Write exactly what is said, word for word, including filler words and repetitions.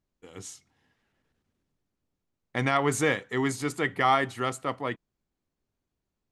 this. And that was it. It was just a guy dressed up like